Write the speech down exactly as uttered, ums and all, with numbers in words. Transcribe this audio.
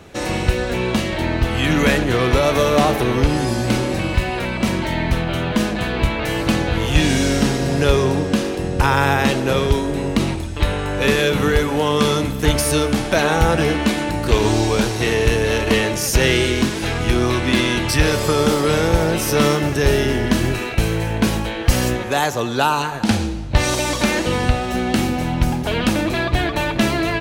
You and your lover are through. You know, I know, everyone thinks about it. Go ahead and say you'll be different someday. That's a lie.